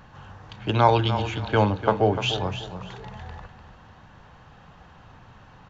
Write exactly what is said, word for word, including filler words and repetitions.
Финал Лиги чемпионов какого числа?